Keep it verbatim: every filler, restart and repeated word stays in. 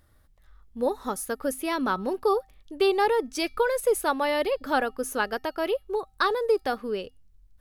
ମୋ ହସଖୁସିଆ ମାମୁଁଙ୍କୁ ଦିନର ଯେକୌଣସି ସମୟରେ ଘରକୁ ସ୍ୱାଗତ କରି ମୁଁ ଆନନ୍ଦିତ ହୁଏ।